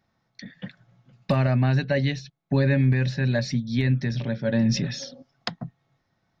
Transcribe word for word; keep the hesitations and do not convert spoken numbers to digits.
Para más detalles pueden verse las siguientes referencias.